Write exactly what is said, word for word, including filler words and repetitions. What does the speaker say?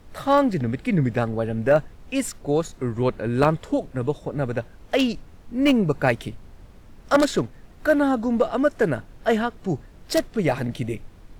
ꯊꯥꯡꯖ ꯅꯨꯃꯤꯠꯀꯤ ꯅꯨꯃꯤꯗꯥꯡ ꯋꯥꯏꯔꯝꯗ ꯏꯁ ꯀꯣꯁꯠ ꯔꯣꯗ ꯂꯥꯟꯊꯣꯛꯅꯕ ꯍꯣꯠꯅꯕꯗ ꯑꯩ ꯅꯤꯡꯕ ꯀꯥꯏꯈꯤ, ꯑꯃꯁꯨꯡ ꯀꯅꯥꯒꯨꯝꯕ ꯑꯃꯠꯇꯅ ꯑꯩꯍꯥꯛꯄꯨ ꯆꯠꯄ ꯌꯥꯍꯟꯈꯤꯗꯦ꯫